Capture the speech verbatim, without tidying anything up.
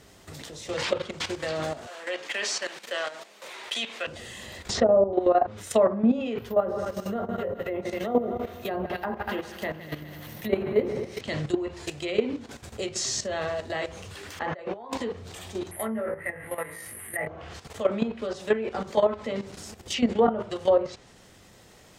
because she was talking to the Red Crescent uh, people. So uh, for me, it was not, there is no young actors can play this, can do it again. It's uh, like, and I wanted to honor her voice. Like, for me, it was very important. She's one of the voices